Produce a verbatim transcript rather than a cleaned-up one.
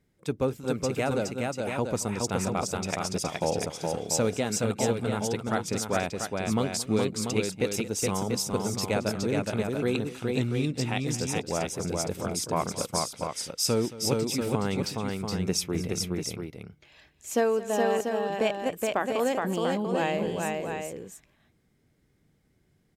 Do both of them both together, of them together help us understand about the text as a whole? So again, so an old monastic practice where, where monks would take bits of the psalms, put them together, and really kind of create a new text, as it were, from these different sparklets. So what did you find in this reading? So the bit that sparkled at me was